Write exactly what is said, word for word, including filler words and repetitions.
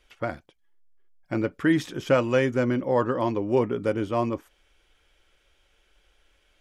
fat. And the priest shall lay them in order on the wood that is on the